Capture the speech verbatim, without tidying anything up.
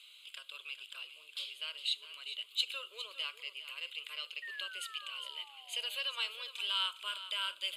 indicatori medicali, monitorizare și urmărire. Ciclul unu de acreditare, prin care au trecut toate spitalele, se referă mai mult la partea de